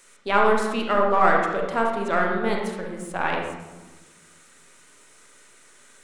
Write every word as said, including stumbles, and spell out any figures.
Yowler's feet are large, but Tufty's are immense for his size.